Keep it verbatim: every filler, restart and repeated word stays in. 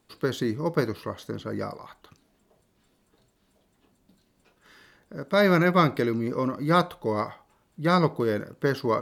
pesi opetuslastensa jalat. Päivän evankeliumi on jatkoa jalkojen pesua